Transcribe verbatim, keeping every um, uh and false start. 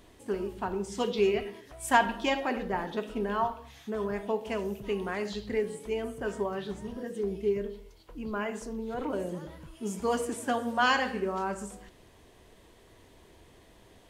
Clay fala em Sodier, sabe que é qualidade, afinal não é qualquer um que tem mais de trezentas lojas no Brasil inteiro e mais uma em Orlando. Os doces são maravilhosos.